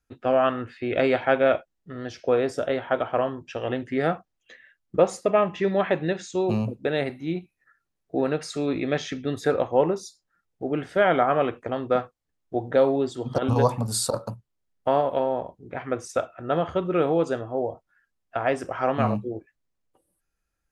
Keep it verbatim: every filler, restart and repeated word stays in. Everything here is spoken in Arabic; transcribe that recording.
طبعا في اي حاجة مش كويسة، اي حاجة حرام شغالين فيها. بس طبعا فيهم واحد نفسه مم. ربنا يهديه ونفسه يمشي بدون سرقة خالص، وبالفعل عمل الكلام ده واتجوز ده اللي هو وخلف. احمد السقا. اه اه احمد السقا. انما خضر هو زي ما هو عايز يبقى حرامي على مم. طول.